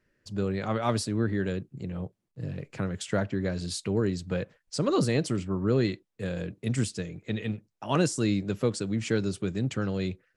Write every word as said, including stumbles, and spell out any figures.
responsibility. Obviously, we're here to, you know, uh, kind of extract your guys' stories, but some of those answers were really uh, interesting. And, and honestly, the folks that we've shared this with internally,